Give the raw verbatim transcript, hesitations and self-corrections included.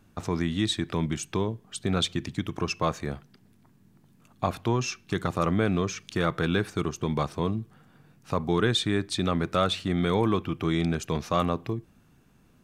θα οδηγήσει τον πιστό στην ασκητική του προσπάθεια. Αυτός και καθαρμένος και απελεύθερος των παθών θα μπορέσει έτσι να μετάσχει με όλο του το είναι στον θάνατο